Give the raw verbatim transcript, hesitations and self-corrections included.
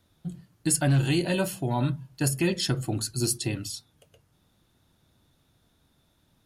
ist eine reelle Form des Geldschöpfungssystems.